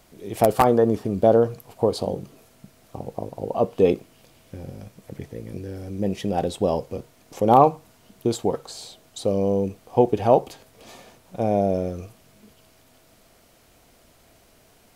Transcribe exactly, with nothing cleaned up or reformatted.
if I find anything better, of course I'll I'll, I'll, I'll update uh, everything and uh, mention that as well. But for now, this works. So hope it helped. Uh,